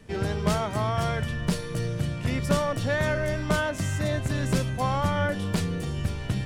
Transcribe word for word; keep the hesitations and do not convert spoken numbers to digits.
In my heart keeps on tearing my senses apart.